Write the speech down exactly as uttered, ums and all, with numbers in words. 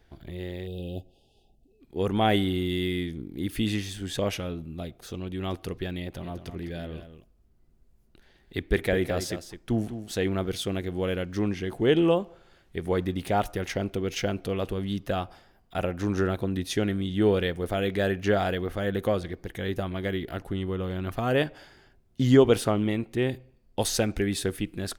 E ormai i fisici sui social, like, sono di un altro pianeta, un altro livello. E per carità, se tu sei una persona che vuole raggiungere quello e vuoi dedicarti al cento per cento della tua vita a raggiungere una condizione migliore, vuoi fare gareggiare, vuoi fare le cose che per carità magari alcuni di voi lo vogliono fare, io personalmente ho sempre visto il fitness